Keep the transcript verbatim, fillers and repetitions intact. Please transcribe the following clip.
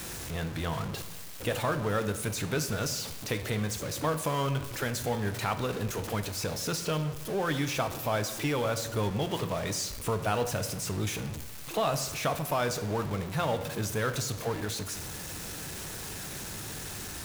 and beyond. Get hardware that fits your business, take payments by smartphone, transform your tablet into a point-of-sale system, or use Shopify's P O S Go mobile device for a battle-tested solution. Plus, Shopify's award-winning help is there to support your success.